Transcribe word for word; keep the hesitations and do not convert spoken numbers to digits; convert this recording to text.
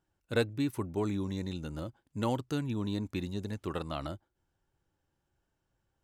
rugby football യൂണിയനിൽ നിന്ന് northern union പിരിഞ്ഞതിനെ തുടർന്നാണ്